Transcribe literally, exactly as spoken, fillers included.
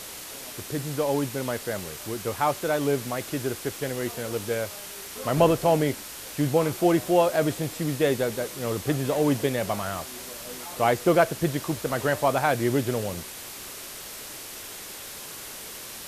The pigeons have always been in my family. With the house that I live, my kids are the fifth generation that lived there. My mother told me she was born in forty-four, ever since she was there, that, that you know, the pigeons have always been there by my house. So I still got the pigeon coops that my grandfather had, the original ones.